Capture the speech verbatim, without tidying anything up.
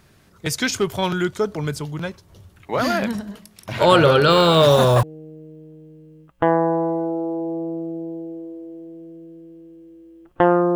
Est-ce que je peux prendre le code pour le mettre sur Goodnight? Ouais, ouais. Oh là là.